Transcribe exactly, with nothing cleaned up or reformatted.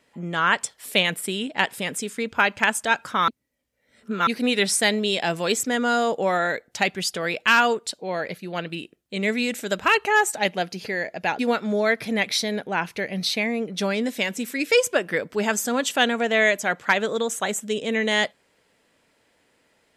not fancy at fancy free podcast dot com. You can either send me a voice memo or type your story out, or if you want to be interviewed for the podcast, I'd love to hear about. If you want more connection, laughter, and sharing, join the Fancy Free Facebook group. We have so much fun over there. It's our private little slice of the internet.